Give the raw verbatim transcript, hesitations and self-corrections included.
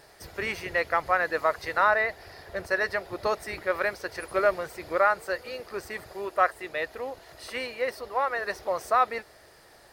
Sprijine campania de vaccinare, înțelegem cu toții că vrem să circulăm în siguranță, inclusiv cu taximetru, și ei sunt oameni responsabili.